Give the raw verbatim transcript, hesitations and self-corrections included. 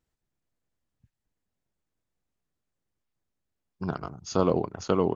No, no, no, solo una, solo una.